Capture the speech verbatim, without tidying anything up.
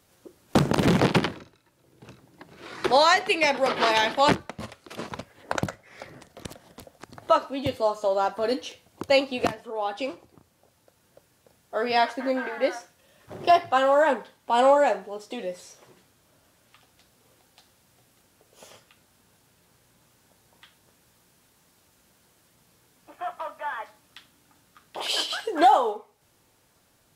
Well, I think I broke my iPod. Fuck, we just lost all that footage. Thank you guys for watching. Are we actually going to do this? Okay, final round. Final round. Let's do this. Oh, God. No.